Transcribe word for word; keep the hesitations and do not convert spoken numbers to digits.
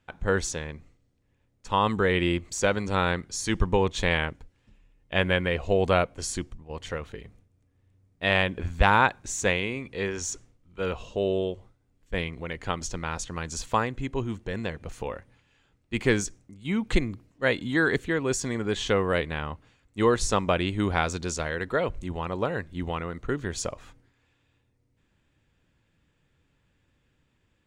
person, Tom Brady, seven-time Super Bowl champ, and then they hold up the Super Bowl trophy. And that saying is the whole thing when it comes to masterminds, is find people who've been there before. Because you can, right, you're if you're listening to this show right now, you're somebody who has a desire to grow. You want to learn. You want to improve yourself.